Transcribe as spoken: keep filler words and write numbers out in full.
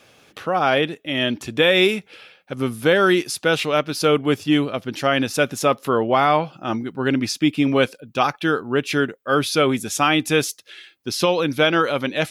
Pride, and today I have a very special episode with you. I've been trying to set this up for a while. Um, we're going to be speaking with Doctor Richard Urso. He's a scientist, the sole inventor of an F